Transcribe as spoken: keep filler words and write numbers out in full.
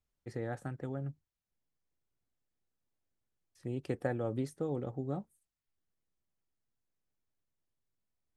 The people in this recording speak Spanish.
que se ve bastante bueno. Sí, ¿qué tal? ¿Lo has visto o lo has jugado?